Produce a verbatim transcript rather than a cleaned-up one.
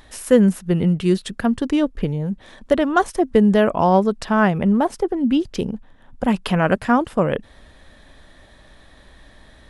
since been induced to come to the opinion that it must have been there all the time and must have been beating, but I cannot account for it.